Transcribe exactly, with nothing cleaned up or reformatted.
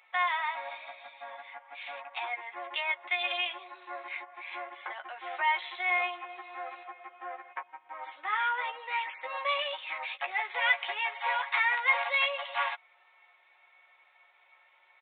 And it's getting so refreshing, smiling next to me, 'cause I keep so endlessly.